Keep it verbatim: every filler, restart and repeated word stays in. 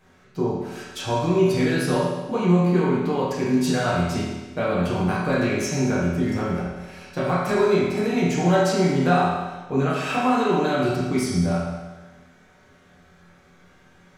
또 적응이 되면서 뭐 이번 기록을 또 어떻게든 지나가겠지 라고 하는 좀 낙관적인 생각이 들기도 합니다. 자, 박태곤님, 테드님 좋은 아침입니다. 오늘은 하만을 운행하면서 듣고 있습니다.